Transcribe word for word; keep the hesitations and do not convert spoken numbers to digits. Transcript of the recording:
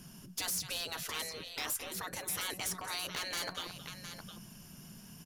just being a friend, asking for consent is great, and then